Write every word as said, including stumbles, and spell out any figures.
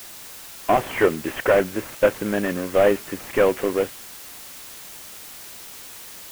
Ostrom described this specimen in revised his skeletal restoration.